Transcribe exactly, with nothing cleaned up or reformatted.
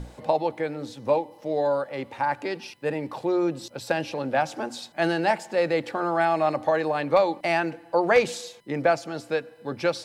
Republicans vote for a package that includes essential investments, and the next day they turn around on a party line vote and erase the investments that were just